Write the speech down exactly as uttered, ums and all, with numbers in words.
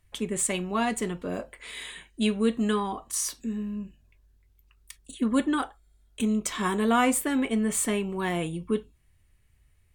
the same words in a book, you would not mm, you would not internalize them in the same way. You would